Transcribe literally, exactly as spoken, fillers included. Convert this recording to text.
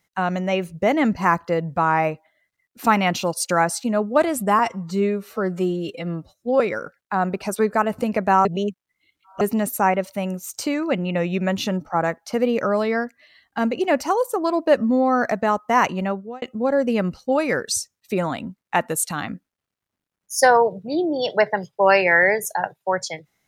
um, and they've been impacted by financial stress, you know, what does that do for the employer? Um, because we've got to think about the business side of things too. And, you know, you mentioned productivity earlier, um, but, you know, tell us a little bit more about that. You know, what, what are the employers feeling at this time? So we meet with employers, uh, Fortune